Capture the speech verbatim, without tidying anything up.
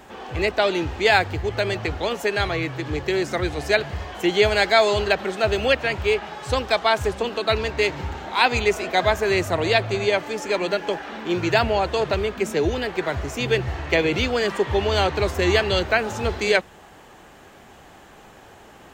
En esta Olimpiada que justamente con Senama y el Ministerio de Desarrollo Social se llevan a cabo, donde las personas demuestran que son capaces, son totalmente hábiles y capaces de desarrollar actividad física. Por lo tanto, invitamos a todos también que se unan, que participen, que averigüen en sus comunas, otros sedianos donde están haciendo actividad.